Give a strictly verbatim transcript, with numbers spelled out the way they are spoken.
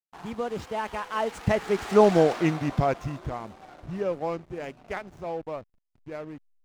Die wurde stärker als Patrick Flomo in die Partie kam. Hier räumte er ganz sauber Derrick